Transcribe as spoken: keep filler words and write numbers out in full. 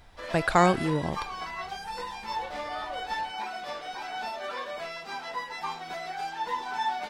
by Carl Ewald.